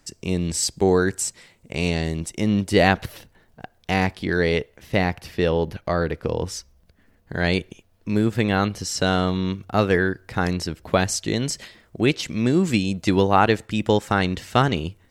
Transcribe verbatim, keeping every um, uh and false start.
in sports and in-depth, accurate, fact-filled articles. All right, moving on to some other kinds of questions. Which movie do a lot of people find funny?